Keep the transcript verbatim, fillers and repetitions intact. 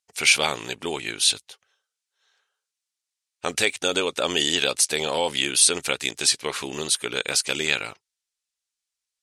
försvann i blåljuset. Han tecknade åt Amir att stänga av ljusen för att inte situationen skulle eskalera.